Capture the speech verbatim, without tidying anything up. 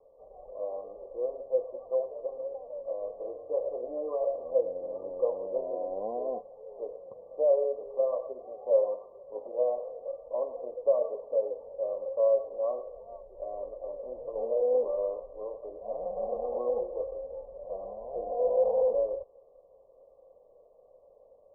Um, again, Tessie Thompson, uh, but it's just a new application that we've got within the institute to show the classes and so on will be out onto cyberspace um, by tonight, um, and people all over the world will be, will be looking and see